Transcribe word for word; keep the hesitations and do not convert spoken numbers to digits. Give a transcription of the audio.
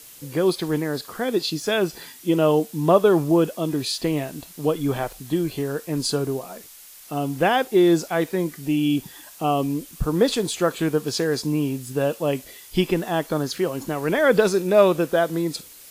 goes to Rhaenyra's credit, she says, you know, Mother would understand what you have to do here, and so do I. Um, that is, I think, the um, permission structure that Viserys needs, that, like, he can act on his feelings. Now, Rhaenyra doesn't know that that means